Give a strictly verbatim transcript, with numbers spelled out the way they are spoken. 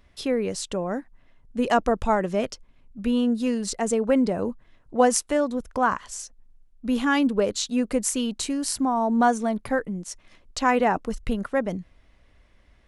curious door, the upper part of it, being used as a window, was filled with glass, behind which you could see two small muslin curtains tied up with pink ribbon.